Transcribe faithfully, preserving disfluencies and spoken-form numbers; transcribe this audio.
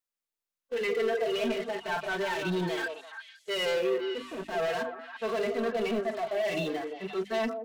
Con este no tenés esa capa de harina. Eh, ¿verdad? Pero con este no tenés esa capa de harina. Entonces